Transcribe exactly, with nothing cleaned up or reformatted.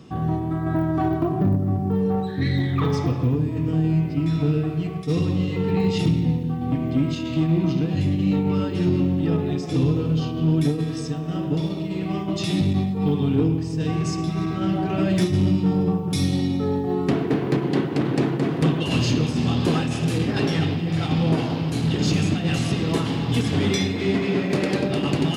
Спокойно и тихо, никто не кричит, и птички уже не поют. Пьяный сторож улегся на бок и молчит, он улегся и спит на краю. Ночью спокойствия нет никого, нечистая сила не спит.